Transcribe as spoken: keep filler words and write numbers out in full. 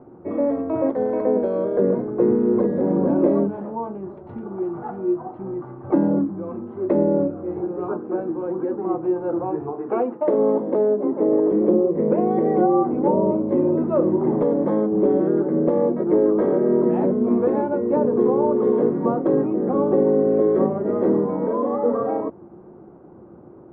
Frank, where do you want to go? Back to Savannah, California, my sweet home.